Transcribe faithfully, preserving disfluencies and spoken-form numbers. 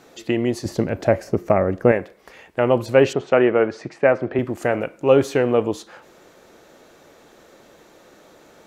The immune system attacks the thyroid gland. Now, an observational study of over six thousand people found that low serum levels